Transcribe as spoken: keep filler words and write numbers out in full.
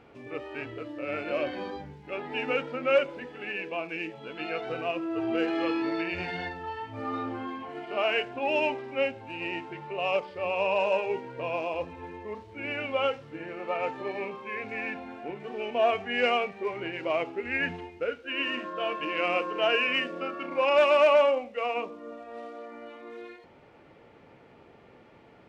Kad ti već nesi kliba, nigde mi je se nastav bezat lik. Daj tuksne ti klašauka, kur silve, silve, kuntinit, und ruma viento liva klič, bezita vjadra i se droga.